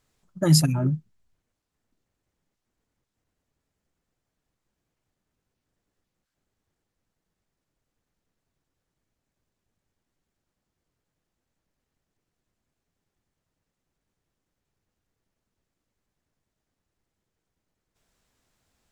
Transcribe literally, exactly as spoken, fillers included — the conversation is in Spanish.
Pensar.